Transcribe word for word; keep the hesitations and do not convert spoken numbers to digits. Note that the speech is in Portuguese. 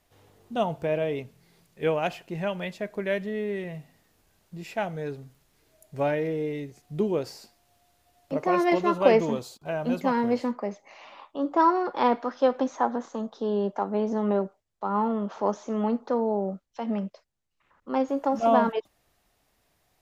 Não, pera aí. Eu acho que realmente é colher de, de chá mesmo. Vai duas. Para Então é a quase mesma todas vai coisa. duas. É a Então mesma é a coisa. mesma coisa. Então, é porque eu pensava assim que talvez o meu pão fosse muito fermento. Mas então se vai a Não, mesma.